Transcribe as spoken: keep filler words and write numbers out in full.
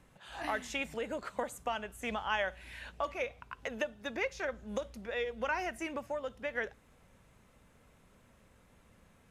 Our chief legal correspondent, Seema Iyer. Okay, the, the picture looked, what I had seen before looked bigger.